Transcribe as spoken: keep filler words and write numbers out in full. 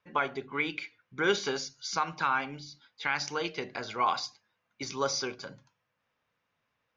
By the Greek, "brusis", sometimes translated as "rust", is less certain.